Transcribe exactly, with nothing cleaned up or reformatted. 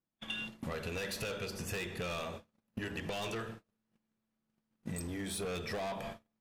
All right, the next step is to take uh, your debonder and use a drop